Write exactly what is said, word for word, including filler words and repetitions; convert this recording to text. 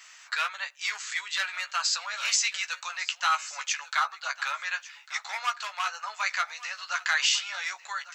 câmera e o fio de alimentação elétrica. Em seguida, conectar a fonte no cabo da câmera e como a tomada não vai caber dentro da caixinha, eu cortei